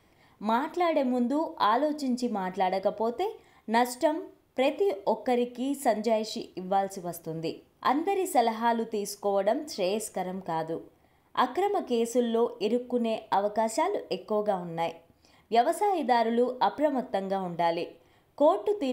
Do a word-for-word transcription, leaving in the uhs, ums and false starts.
మాట్లాడే ముందు ఆలోచించి మాట్లాడకపోతే నష్టం ప్రతి ఒక్కరికి సంజాయిషి ఇవ్వాల్సి వస్తుంది. అందరి సలహాలు తీసుకోవడం శ్రేయస్కరం కాదు. అక్రమ కేసుల్లో ఇరుక్కునే అవకాశాలు ఎక్కువగా ఉన్నాయి. వ్యవసాయదారులు అప్రమత్తంగా ఉండాలి. కోర్టు